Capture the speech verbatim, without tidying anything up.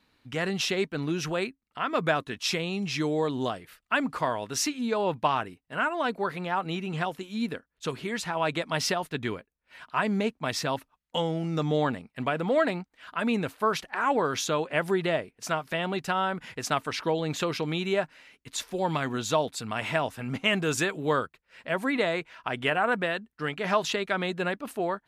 Get in shape and lose weight? I'm about to change your life. I'm Carl, the C E O of Body, and I don't like working out and eating healthy either. So here's how I get myself to do it. I make myself own the morning. And by the morning, I mean the first hour or so every day. It's not family time. It's not for scrolling social media. It's for my results and my health. And man, does it work. Every day, I get out of bed, drink a health shake I made the night before,